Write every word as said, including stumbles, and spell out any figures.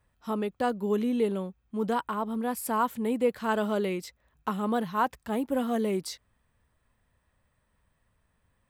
हम एकटा गोली लेलहुँ मुदा आब हमरा साफ नहि देखा रहल अछि आ हमर हाथ काँपि रहल अछि।